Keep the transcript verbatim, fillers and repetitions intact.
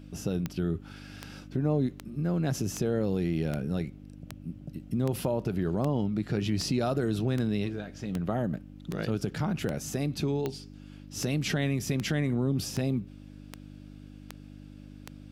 sudden through through no no necessarily uh, like no fault of your own, because you see others win in the exact same environment. Right. So it's a contrast. Same tools, same training, same training rooms, same